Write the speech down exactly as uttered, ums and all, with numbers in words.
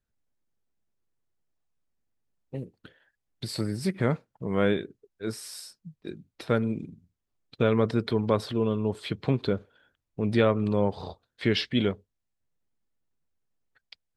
Bist du dir sicher? Weil es äh, trennen Real Madrid und Barcelona nur vier Punkte und die haben noch vier Spiele.